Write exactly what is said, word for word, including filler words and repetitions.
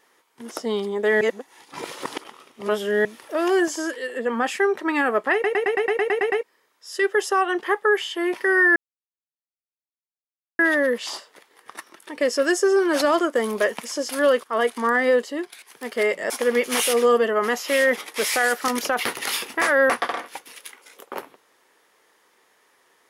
Let's see, there it Buzzard. Oh, this is a mushroom coming out of a pipe. Super salt and pepper shakers. Okay, so this isn't a Zelda thing, but this is really, I like Mario too. Okay, it's gonna be, make a little bit of a mess here. The styrofoam stuff. Err.